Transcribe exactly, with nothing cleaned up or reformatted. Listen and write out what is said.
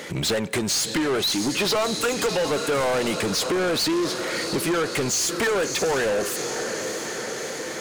and conspiracy, which is unthinkable that there are any conspiracies. If you're a conspiratorial